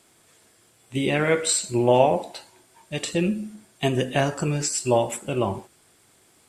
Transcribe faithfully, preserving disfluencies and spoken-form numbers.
The Arabs laughed at him, and the alchemists laughed along.